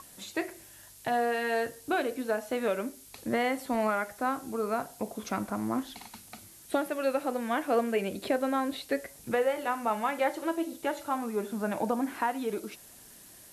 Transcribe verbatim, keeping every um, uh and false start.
Ee, böyle güzel, seviyorum. Ve son olarak da burada da okul çantam var. Sonrasında burada da halım var. Halım da yine Ikea'dan almıştık. Ve de lambam var. Gerçi buna pek ihtiyaç kalmadı, görüyorsunuz. Hani odamın her yeri ışık.